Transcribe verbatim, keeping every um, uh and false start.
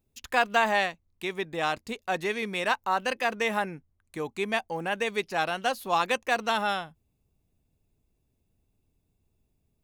ਕਰਦਾ ਹੈ ਕਿ ਵਿਦਿਆਰਥੀ ਅਜੇ ਵੀ ਮੇਰਾ ਆਦਰ ਕਰਦੇ ਹਨ ਕਿਉਂਕਿ ਮੈਂ ਉਨ੍ਹਾਂ ਦੇ ਵਿਚਾਰਾਂ ਦਾ ਸਵਾਗਤ ਕਰਦਾ ਹਾਂ।